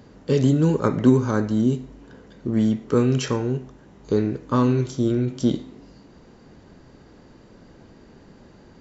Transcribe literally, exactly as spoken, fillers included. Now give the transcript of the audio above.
Eddino Abdul Hadi Wee Beng Chong and Ang Hin Kee